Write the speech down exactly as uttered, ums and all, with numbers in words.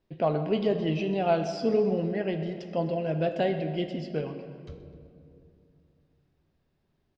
par le brigadier général Solomon Meredith pendant la bataille de Gettysburg.